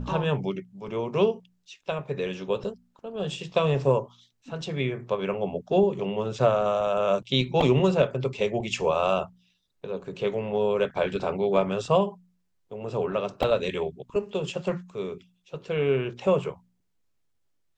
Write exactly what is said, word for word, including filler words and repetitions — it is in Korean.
하면 어. 무료, 무료로 식당 앞에 내려주거든. 그러면 식당에서 산채 비빔밥 이런 거 먹고 용문사 끼고 용문사 옆엔 또 계곡이 좋아. 그래서 그 계곡물에 발도 담그고 하면서 용문사 올라갔다가 내려오고 그럼 또 셔틀 그 셔틀 태워줘.